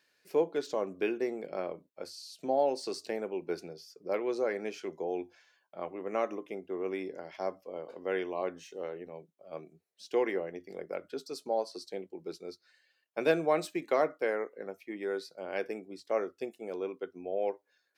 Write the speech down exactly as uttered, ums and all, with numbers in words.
Focused on building a, a small sustainable business. That was our initial goal. Uh, we were not looking to really uh, have a, a very large, uh, you know, um, story or anything like that. Just a small sustainable business. And then once we got there in a few years, uh, I think we started thinking a little bit more